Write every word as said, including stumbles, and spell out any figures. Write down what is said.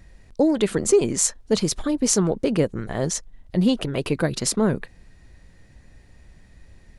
All the difference is that his pipe is somewhat bigger than theirs, and he can make a greater smoke.